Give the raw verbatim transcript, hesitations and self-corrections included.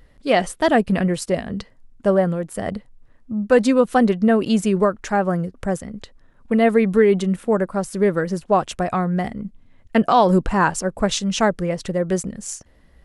"Yes, that I can understand," the landlord said. "But you will find it no easy work travelling at present, when every bridge and ford across the rivers is watched by armed men, and all who pass are questioned sharply as to their business."